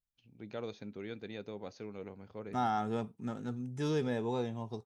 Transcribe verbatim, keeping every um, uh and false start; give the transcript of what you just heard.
Ricardo Centurión tenía todo para ser uno de los mejores. Ah, no, no, no, dudo y me de Boca que no